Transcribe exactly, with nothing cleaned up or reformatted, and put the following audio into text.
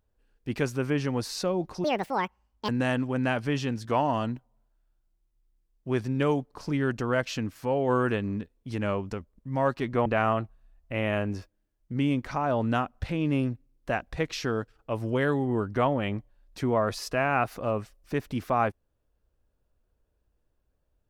because the vision was so clear before. And then when that vision's gone, with no clear direction forward and, you know, the market going down and me and Kyle not painting that picture of where we were going to our staff of fifty-five